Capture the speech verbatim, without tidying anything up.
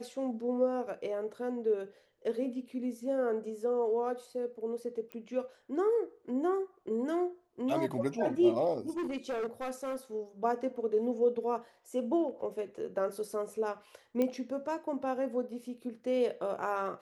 boomer est en train de ridiculiser en disant, ouais, tu sais, pour nous c'était plus dur. Non, non, non, Ah, non, mais comme tu as complètement. dit, Ah, ah, vous, vous étiez en croissance, vous vous battez pour de nouveaux droits. C'est beau, en fait, dans ce sens-là. Mais tu peux pas comparer vos difficultés euh, à